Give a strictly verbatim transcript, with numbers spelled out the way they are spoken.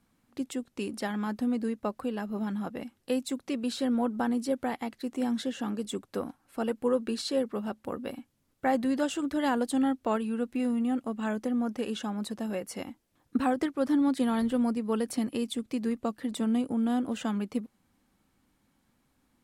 একটি চুক্তি যার মাধ্যমে দুই পক্ষই লাভবান হবে। এই চুক্তি বিশ্বের মোট বাণিজ্যের প্রায় এক তৃতীয়াংশের সঙ্গে যুক্ত, ফলে পুরো বিশ্বে এর প্রভাব পড়বে। প্রায় দুই দশক ধরে আলোচনার পর ইউরোপীয় ইউনিয়ন ও ভারতের মধ্যে এই সমঝোতা হয়েছে। ভারতের প্রধানমন্ত্রী নরেন্দ্র মোদী বলেছেন, এই চুক্তি দুই পক্ষের জন্যই উন্নয়ন ও সমৃদ্ধি